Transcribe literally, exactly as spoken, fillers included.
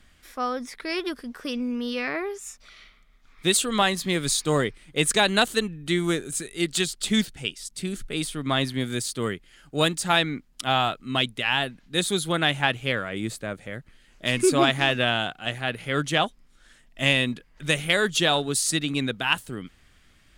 phone screen. You can clean mirrors. This reminds me of a story. It's got nothing to do with it. Just toothpaste. Toothpaste reminds me of this story. One time, uh, my dad. This was when I had hair. I used to have hair, and so I had uh, I had hair gel, and the hair gel was sitting in the bathroom.